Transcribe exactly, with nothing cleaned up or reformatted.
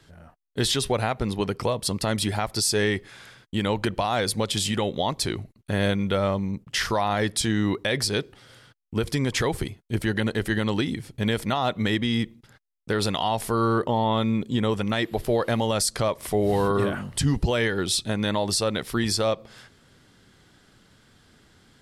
Yeah. It's just what happens with a club. Sometimes you have to say, you know, goodbye as much as you don't want to, and um, try to exit lifting a trophy if you're gonna if you're gonna leave. And if not, maybe there's an offer on, you know, the night before M L S Cup for yeah. two players, and then all of a sudden it frees up.